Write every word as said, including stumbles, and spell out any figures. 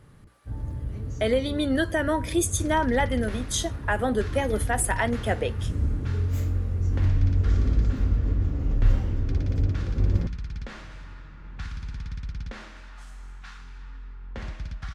Elle élimine notamment Kristina Mladenovic avant de perdre face à Annika Beck.